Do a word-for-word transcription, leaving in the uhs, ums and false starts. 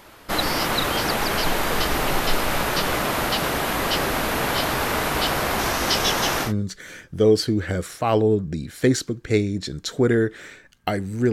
Those who have followed the Facebook page and Twitter, I really